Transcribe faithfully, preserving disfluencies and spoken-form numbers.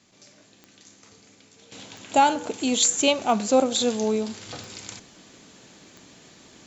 танк иж семь обзор вживую